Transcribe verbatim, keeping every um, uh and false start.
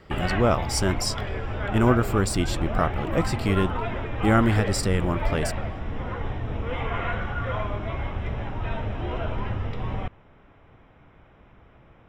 as well, since in order for a siege to be properly executed, the army had to stay in one place.